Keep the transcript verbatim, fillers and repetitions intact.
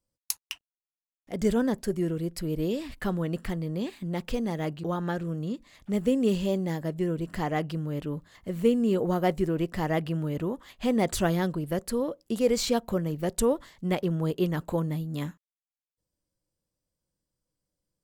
Ndirona tuthiũrũrĩ twĩrĩ, kamwe nĩ kanene na kena rangi wa maruni na thĩinĩ hena gathiũrũrĩ ka rangi mwerũ. Thĩinĩ wa gathiũrũrĩ ka rangi mwerũ hena triangle ithatũ, igĩrĩ cia kona ithatũ na ĩmwe ĩna kona inya.